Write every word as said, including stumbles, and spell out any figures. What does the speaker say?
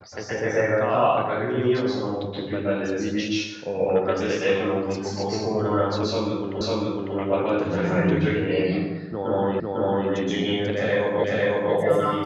Se se in realtà a parer mio sono molto più belle le Switch o le PlayStation con con con una console con console con una qualità differente ai giochi, non non non i giochi o o